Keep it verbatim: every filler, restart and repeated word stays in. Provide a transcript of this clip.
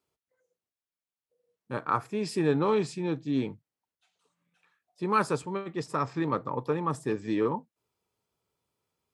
Αυτή η συνεννόηση είναι ότι θυμάστε, ας πούμε, και στα αθλήματα, όταν είμαστε δύο,